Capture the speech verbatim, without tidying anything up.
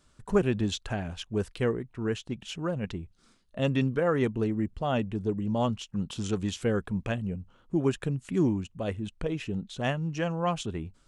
quitted his task with characteristic serenity, and invariably replied to the remonstrances of his fair companion, who was confused by his patience and generosity.